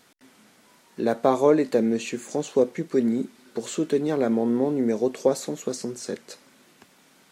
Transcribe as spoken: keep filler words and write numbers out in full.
La parole est à Monsieur François Pupponi, pour soutenir l'amendement numéro trois cent soixante-sept.